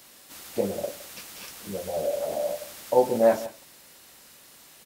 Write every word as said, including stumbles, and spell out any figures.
gonna, gonna uh, open that